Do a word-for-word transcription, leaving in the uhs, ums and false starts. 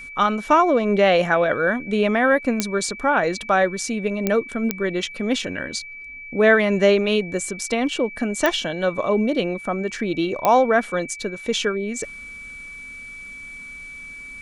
On the following day, however, the Americans were surprised by receiving a note from the British commissioners, wherein they made the substantial concession of omitting from the treaty all reference to the fisheries